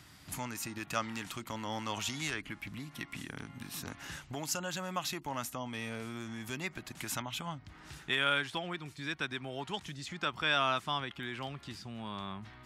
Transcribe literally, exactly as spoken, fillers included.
Des fois, on essaye de terminer le truc en, en orgie avec le public. Et puis, euh, ça... bon, ça n'a jamais marché pour l'instant, mais euh, venez, peut-être que ça marchera. Et euh, justement, oui, donc tu disais, tu as des bons retours. Tu discutes après à la fin avec les gens qui sont. Euh...